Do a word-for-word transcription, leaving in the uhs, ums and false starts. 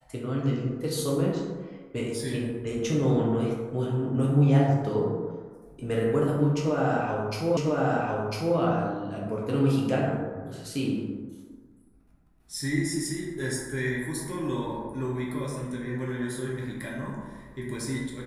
Este no, el de Little Somers, eh, es Sí, que de hecho no, no es, muy- no es muy alto y me recuerda mucho a, a Ochoa, a Ochoa, al, al portero mexicano. No sé si. sí, sí, sí, este, justo lo, lo ubico bastante bien. Bueno, yo soy mexicano y pues sí,